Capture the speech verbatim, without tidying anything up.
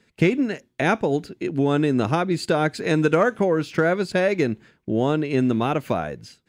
Caden Appelt won in the hobby stocks, and the dark horse, Travis Hagen, won in the modifieds.